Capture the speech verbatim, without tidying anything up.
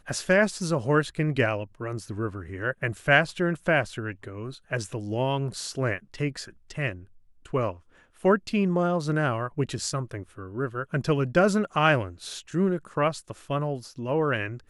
As fast as a horse can gallop runs the river here, and faster and faster it goes as the long slant takes it ten, twelve, fourteen miles an hour, which is something for a river, until a dozen islands strewn across the funnel's lower end